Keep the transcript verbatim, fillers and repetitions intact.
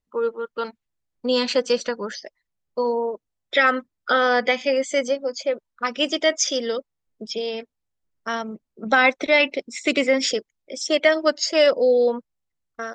পরিবর্তন নিয়ে আসার চেষ্টা করছে। তো ট্রাম্প আহ, দেখা গেছে যে হচ্ছে আগে যেটা ছিল যে বার্থ রাইট সিটিজেনশিপ, সেটা হচ্ছে ও